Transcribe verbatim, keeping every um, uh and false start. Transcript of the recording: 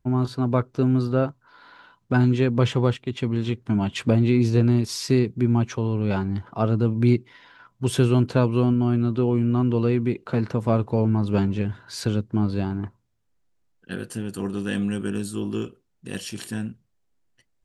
performansına baktığımızda bence başa baş geçebilecek bir maç. Bence izlenesi bir maç olur yani. Arada bir bu sezon Trabzon'un oynadığı oyundan dolayı bir kalite farkı olmaz bence. Sırıtmaz yani. Evet evet, orada da Emre Belezoğlu gerçekten